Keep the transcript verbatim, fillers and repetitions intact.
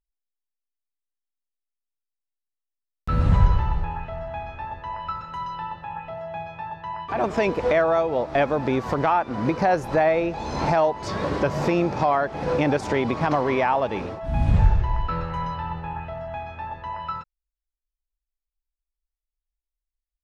I don't think Arrow will ever be forgotten because they helped the theme park industry become a reality.